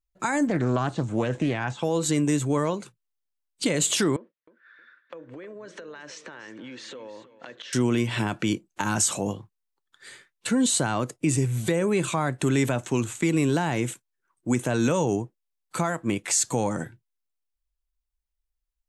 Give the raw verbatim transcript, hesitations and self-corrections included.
Aren't there lots of wealthy assholes in this world? Yes, true. But when was the last time you saw a truly happy asshole? Turns out it's very hard to live a fulfilling life with a low karmic score.